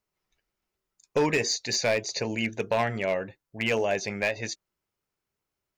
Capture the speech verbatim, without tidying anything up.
Otis decides to leave the barnyard, realizing that his